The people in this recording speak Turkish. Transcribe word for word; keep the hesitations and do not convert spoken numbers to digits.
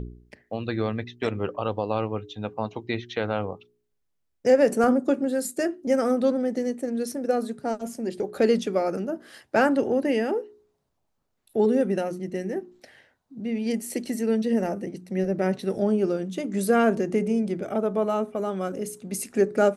Onu da görmek istiyorum. Böyle arabalar var içinde falan. Çok değişik şeyler var. Evet, Rahmi Koç Müzesi de yine Anadolu Medeniyeti Müzesi'nin biraz yukarısında, işte o kale civarında. Ben de oraya oluyor biraz gideni. Bir yedi sekiz yıl önce herhalde gittim, ya da belki de on yıl önce. Güzeldi, dediğin gibi arabalar falan var, eski bisikletler